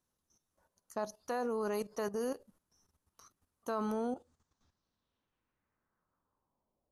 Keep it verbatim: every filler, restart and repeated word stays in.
கர்த்தர் உரைத்தது புத்தமு